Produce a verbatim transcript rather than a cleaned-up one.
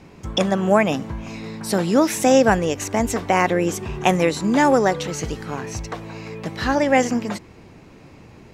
in the morning. So you'll save on the expensive batteries and there's no electricity cost. The polyresin can